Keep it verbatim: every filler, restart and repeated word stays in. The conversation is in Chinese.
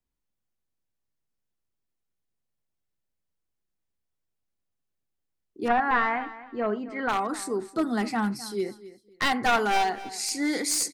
原来有一只老鼠蹦了上去，按到了狮狮